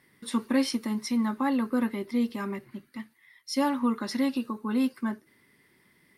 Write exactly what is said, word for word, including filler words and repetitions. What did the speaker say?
Kutsub president sinna palju kõrgeid riigiametnikke, sealhulgas Riigikogu liikmed.